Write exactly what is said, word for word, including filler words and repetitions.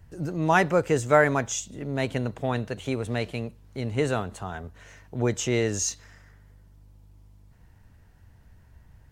My book is very much making the point that he was making in his own time, which is